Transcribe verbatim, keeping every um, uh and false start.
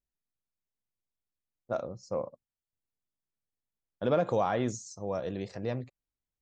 لا بس هو خلي بالك، هو عايز، هو اللي بيخليه يعمل كده